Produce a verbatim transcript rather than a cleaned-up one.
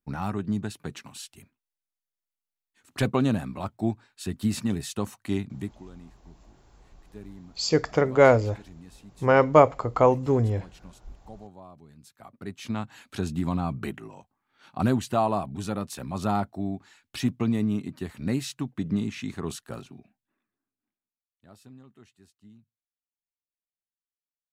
národní bezpečnosti. V přeplněném vlaku se tísnily stovky vykulených kluků, kterým Сектор Газа. Моя бабка колдунья. Kovová vojenská pryčna, přezdívaná Bydlo, a neustálá buzerace mazáků při plnění i těch nejstupidnějších rozkazů. Já jsem měl to štěstí,